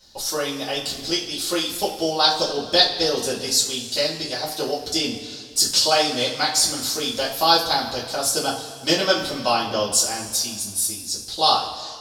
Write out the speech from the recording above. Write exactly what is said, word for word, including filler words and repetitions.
Offering a completely free football advert or bet builder this weekend, but you have to opt in to claim it. Maximum free bet five pounds per customer, minimum combined odds and T's and C's apply.